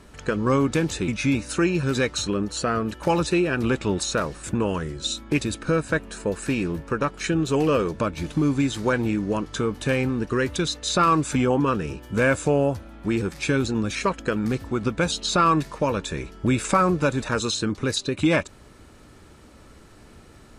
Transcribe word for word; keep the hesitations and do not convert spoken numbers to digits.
Rode N T G three has excellent sound quality and little self-noise. It is perfect for field productions or low-budget movies when you want to obtain the greatest sound for your money. Therefore, we have chosen the shotgun mic with the best sound quality. We found that it has a simplistic yet